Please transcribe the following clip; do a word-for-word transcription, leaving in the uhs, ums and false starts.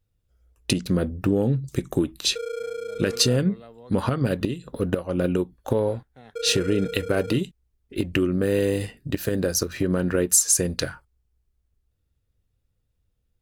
Tic madwong pi kuc. Lacen Mohammadi odoko lalup ko Shirin Ebadi i dul me Defenders of Human Rights Center.